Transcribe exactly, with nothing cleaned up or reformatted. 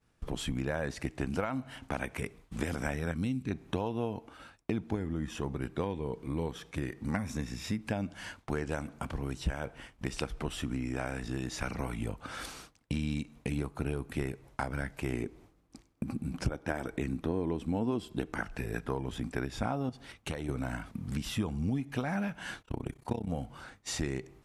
posibilidades que tendrán para que verdaderamente todo el pueblo y sobre todo los que más necesitan puedan aprovechar de estas posibilidades de desarrollo. Y yo creo que habrá que tratar en todos los modos, de parte de todos los interesados, que haya una visión muy clara sobre cómo se